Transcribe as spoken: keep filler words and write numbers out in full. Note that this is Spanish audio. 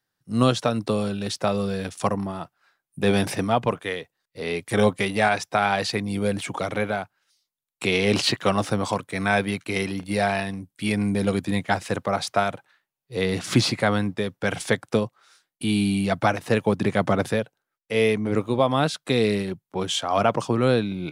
no es tanto el estado de forma de Benzema, porque eh, creo que ya está a ese nivel su carrera, que él se conoce mejor que nadie, que él ya entiende lo que tiene que hacer para estar eh, físicamente perfecto y aparecer como tiene que aparecer. Eh, me preocupa más que, pues ahora, por ejemplo, el,